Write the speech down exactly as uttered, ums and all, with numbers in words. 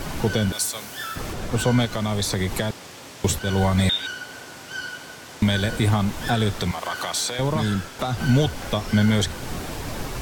kuten tässä on somekanavissakin keskustelua, niin meille ihan älyttömän rakas seura, niinpä. Mutta me myös